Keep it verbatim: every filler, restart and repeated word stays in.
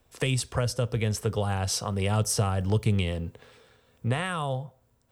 face pressed up against the glass on the outside looking in. Now